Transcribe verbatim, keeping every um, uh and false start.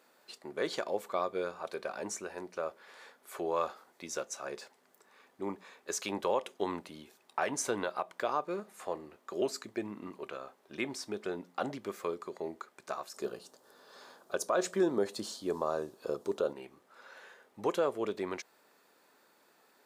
Welche Aufgabe hatte der Einzelhändler vor dieser Zeit? Nun, es ging dort um die einzelne Abgabe von Großgebinden oder Lebensmitteln an die Bevölkerung bedarfsgerecht. Als Beispiel möchte ich hier mal äh, Butter nehmen. Butter wurde dementsprechend